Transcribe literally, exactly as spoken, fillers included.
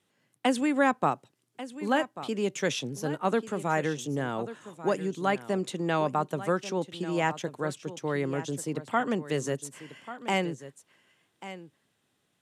As we wrap up, As we let wrap up, pediatricians let and other providers know other providers what you'd like know, them to know about the like virtual pediatric the respiratory virtual emergency, pediatric department, respiratory visits emergency department and visits and